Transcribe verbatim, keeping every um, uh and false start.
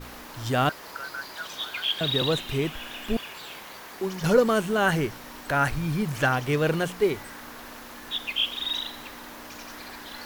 या दुकानाच्या व्यवस्थेत पूर्ण गोंधळ माजला आहे. काहीही जागेवर नसते.